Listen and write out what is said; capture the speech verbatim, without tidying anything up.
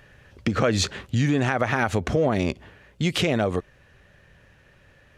because you didn't have a half a point, you can't over.